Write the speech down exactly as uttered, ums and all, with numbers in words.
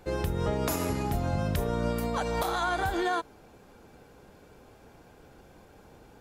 At para lang